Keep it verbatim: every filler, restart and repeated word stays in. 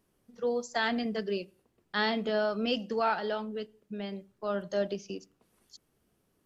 throw sand in the grave and uh, make dua along with men for the deceased.